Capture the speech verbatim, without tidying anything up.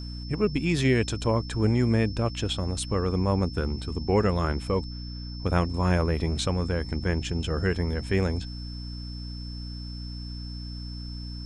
It would be easier to talk to a new-made duchess on the spur of the moment than to the borderline folk, without violating some of their conventions or hurting their feelings.